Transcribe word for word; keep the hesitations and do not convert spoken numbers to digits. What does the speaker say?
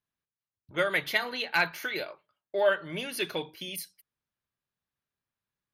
Vermicelli a trio, or musical piece